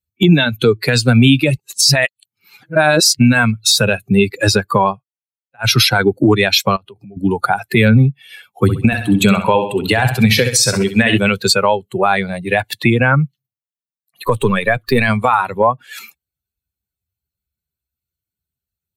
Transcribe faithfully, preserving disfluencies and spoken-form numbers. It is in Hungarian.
innentől kezdve még egyszer ezt nem szeretnék ezek a társaságok, óriásvállalatok, mogulok átélni, hogy ne tudjanak autót gyártani, és egyszer mondjuk negyvenötezer autó álljon egy reptéren, egy katonai reptéren várva,